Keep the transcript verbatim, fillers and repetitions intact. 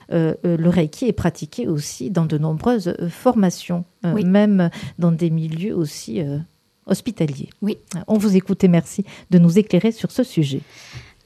euh, le Reiki est pratiqué aussi dans de nombreuses euh, formations, euh, oui. même dans des milieux aussi euh, hospitaliers. Oui. On vous écoute et merci de nous éclairer sur ce sujet.